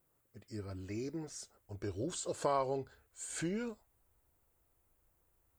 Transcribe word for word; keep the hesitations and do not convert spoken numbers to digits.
mit ihrer Lebens- und Berufserfahrung für